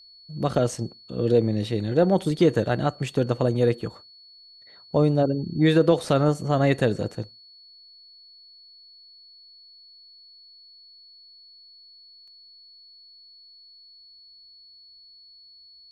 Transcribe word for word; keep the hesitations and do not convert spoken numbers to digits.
Bakarsın RAM'ine şeyine. RAM otuz iki yeter. Hani altmış dörde falan gerek yok. Oyunların yüzde doksanı sana yeter zaten.